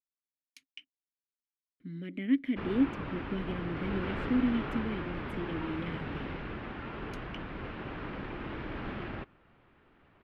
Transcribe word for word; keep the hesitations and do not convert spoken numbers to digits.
Madaraka Day tũkũngũagĩra mũthenya ũrĩa bũrũri witũ wegwatĩire wĩyathi.